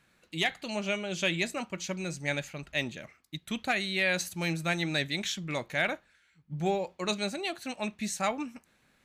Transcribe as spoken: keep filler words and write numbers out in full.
Jak to możemy, że jest nam potrzebne zmiany w frontendzie? I tutaj jest moim zdaniem największy bloker, bo rozwiązanie, o którym on pisał,